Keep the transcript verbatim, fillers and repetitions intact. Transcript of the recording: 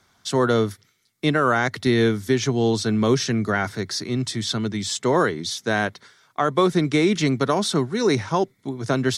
sort of interactive visuals and motion graphics into some of these stories that are both engaging but also really help with under,